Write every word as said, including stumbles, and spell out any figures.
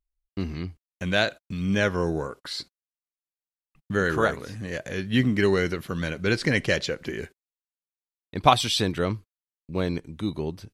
Mm-hmm. And that never works. Very Correct. rarely. Yeah, you can get away with it for a minute, but it's going to catch up to you. Imposter syndrome, when Googled,